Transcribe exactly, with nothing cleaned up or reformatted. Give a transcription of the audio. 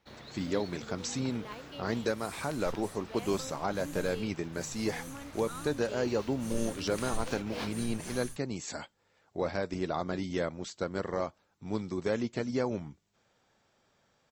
في يوم الخمسين عندما حل الروح القدس على تلاميذ المسيح وابتدأ يضم جماعة المؤمنين إلى الكنيسة، وهذه العملية مستمرة منذ ذلك اليوم.